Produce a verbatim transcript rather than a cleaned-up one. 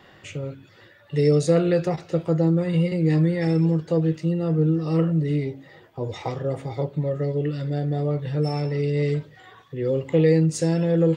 ليذل تحت قدميه جميع المرتبطين بالأرض، أو حرف حكم الرجل أمام وجه العلي، ليلقي الإنسان إلى